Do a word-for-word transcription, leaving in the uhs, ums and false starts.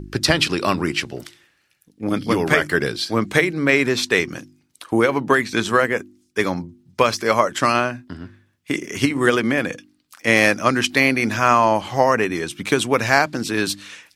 potentially unreachable when, when your Pey- record is. When Peyton made his statement, whoever breaks this record, they're going to bust their heart trying. Mm-hmm. He, he really meant it. And understanding how hard it is, because what happens is